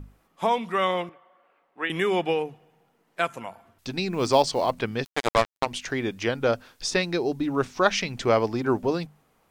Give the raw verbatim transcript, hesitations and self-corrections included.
homegrown, renewable ethanol. Dineen was also optimistic about Trump's trade agenda, saying it will be refreshing to have a leader willing